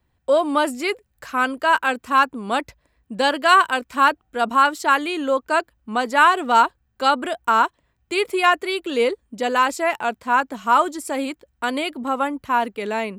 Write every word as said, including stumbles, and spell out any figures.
ओ मस्जिद, खानका अर्थात मठ, दरगाह अर्थात प्रभावशाली लोकक मजार वा कब्र आ तीर्थयात्रीक लेल जलाशय अर्थात हाउज सहित अनेक भवन ठाढ़ कयलनि।